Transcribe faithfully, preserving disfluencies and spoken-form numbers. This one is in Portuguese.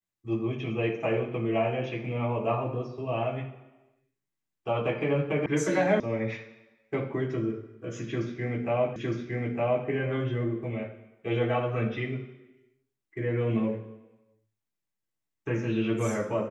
Dos últimos aí que saiu, o Tomb Raider, achei que não ia rodar, rodou suave. Tava até querendo pegar, queria pegar reações. Eu curto assistir os filmes e tal, assistir os filmes e tal, queria ver o jogo como é. Eu jogava os antigos, queria ver o novo. Não sei se você já jogou Harry Potter.